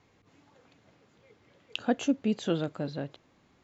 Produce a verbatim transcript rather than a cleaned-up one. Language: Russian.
хочу пиццу заказать